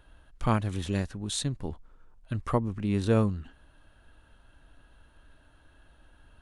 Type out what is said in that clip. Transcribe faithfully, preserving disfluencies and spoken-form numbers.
Part of his letter was simple, and probably his own.